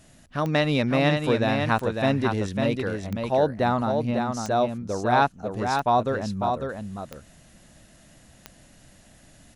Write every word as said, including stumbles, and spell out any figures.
How many a man many for that hath offended, hath his, offended maker, his Maker, and called down and on him himself the wrath of his father and mother.